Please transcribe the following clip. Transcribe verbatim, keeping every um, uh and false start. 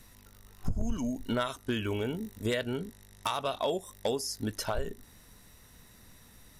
Hulu-Nachbildungen werden aber auch aus Metall